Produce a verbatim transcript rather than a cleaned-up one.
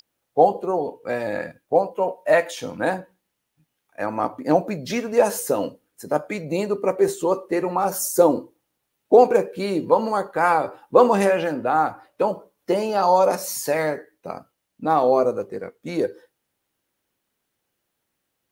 Control, é, control action, né? É, uma, é um pedido de ação. Você está pedindo para a pessoa ter uma ação. Compre aqui, vamos marcar, vamos reagendar. Então, tem a hora certa. Na hora da terapia,